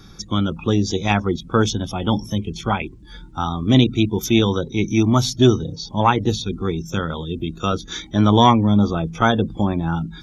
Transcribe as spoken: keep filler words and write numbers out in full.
it's going to please the average person if I don't think it's right. Uh, many people feel that it, you must do this. Well, I disagree thoroughly, because in the long run, as I've tried to point out,